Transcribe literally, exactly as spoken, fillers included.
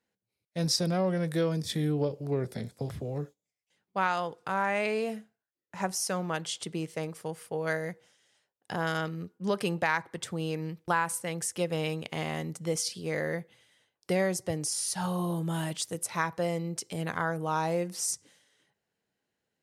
And so now we're going to go into what we're thankful for. Wow. I have so much to be thankful for. Um, looking back between last Thanksgiving and this year, there's been so much that's happened in our lives.